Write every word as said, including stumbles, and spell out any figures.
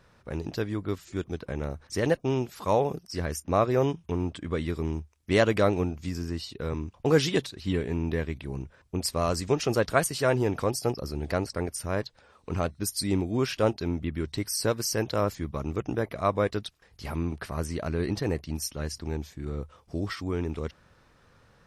ein Interview geführt mit einer sehr netten Frau. Sie heißt Marion und über ihren Werdegang und wie sie sich ähm, engagiert hier in der Region. Und zwar, sie wohnt schon seit dreißig Jahren hier in Konstanz, also eine ganz lange Zeit, und hat bis zu ihrem Ruhestand im Bibliotheks-Service Center für Baden-Württemberg gearbeitet. Die haben quasi alle Internetdienstleistungen für Hochschulen in Deutschland.